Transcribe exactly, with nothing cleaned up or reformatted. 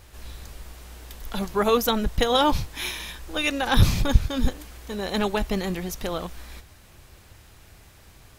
A rose on the pillow? Look at that. and, a, and a weapon under his pillow.